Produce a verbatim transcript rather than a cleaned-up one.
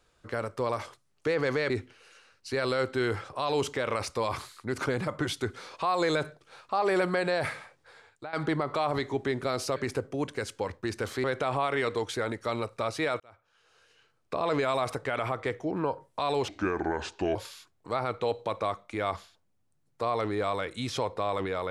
käydä tuolla W W W, siellä löytyy aluskerrastoa, nyt kun ei enää pysty hallille, hallille menee lämpimän kahvikupin kanssa .putkesport piste fi vetää harjoituksia, niin kannattaa sieltä talvialasta käydä hakemaan kunnon aluskerrastoa, vähän toppatakkia, talviale, iso talviale.